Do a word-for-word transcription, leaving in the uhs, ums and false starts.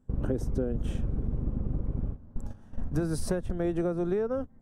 restante. dezessete e meio de gasolina.